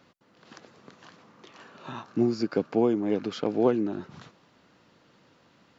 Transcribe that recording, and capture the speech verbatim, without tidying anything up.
музыка пой моя душа вольно